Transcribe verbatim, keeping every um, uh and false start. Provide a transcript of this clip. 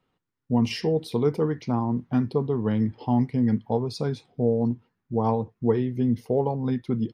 One short solitary clown entered the ring honking an oversized horn while waving forlornly to the